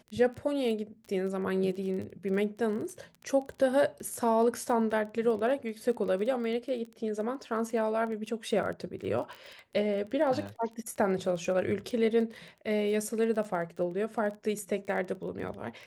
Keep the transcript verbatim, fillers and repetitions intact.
Japonya'ya gittiğin zaman yediğin bir McDonald's çok daha sağlık standartları olarak yüksek olabiliyor. Amerika'ya gittiğin zaman trans yağlar ve birçok şey artabiliyor. Ee, birazcık Evet. farklı sistemle çalışıyorlar. Ülkelerin e, yasaları da farklı oluyor. Farklı isteklerde bulunuyorlar.